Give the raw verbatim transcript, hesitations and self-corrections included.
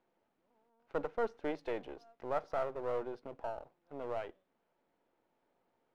For the first three stages, the left side of the road is Nepal and the right.